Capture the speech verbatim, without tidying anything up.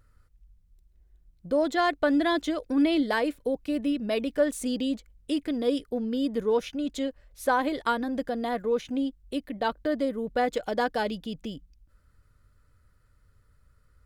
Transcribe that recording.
दो ज्हार पंदरां च, उ'नें लाइफ ओके दी मेडिकल सीरीज इक नई उम्मीद रोशनी च साहिल आनंद कन्नै रोशनी, इक डाक्टर दे रूपै च अदाकारी कीती।